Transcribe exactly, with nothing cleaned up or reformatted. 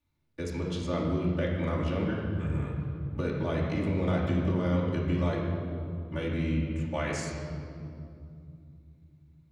as much as I would back when I was younger. Mhm. But, like, even when I do go out, it'd be, like, maybe twice.